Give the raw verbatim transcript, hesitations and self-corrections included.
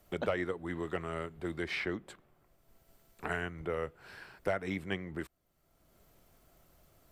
the day that we were going to do this shoot. And uh, that evening before